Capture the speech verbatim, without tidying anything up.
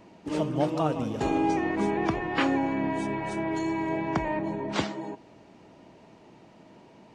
का मौका दिया।